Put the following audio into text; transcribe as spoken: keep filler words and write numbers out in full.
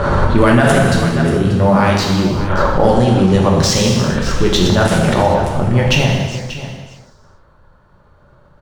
You are nothing to me, Lily, nor I to you. Only we live on the same earth, which is nothing at all, a mere chance.